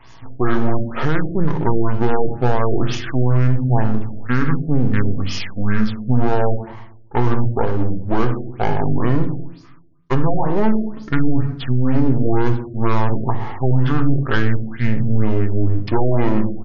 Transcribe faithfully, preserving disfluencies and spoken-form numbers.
They were taken over by Australian pharmaceutical industries who are owned by wet farmers, and that was, it was doing worth around one hundred eighty million dollars